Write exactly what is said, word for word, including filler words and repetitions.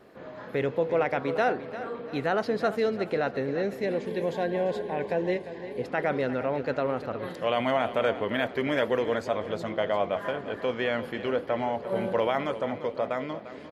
pero poco la capital. Y da la sensación de que la tendencia en los últimos años, alcalde, está cambiando. Ramón, ¿qué tal? Buenas tardes. Hola, muy buenas tardes. Pues mira, estoy muy de acuerdo con esa reflexión que acabas de hacer. Estos días en Fitur estamos comprobando, estamos constatando